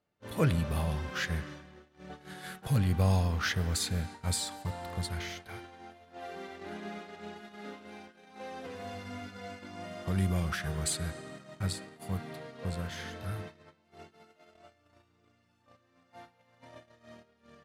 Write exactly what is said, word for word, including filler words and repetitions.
پلی باشه، پلی باشه واسه از خود گذشتن، پلی باشه واسه از خود گذشتن.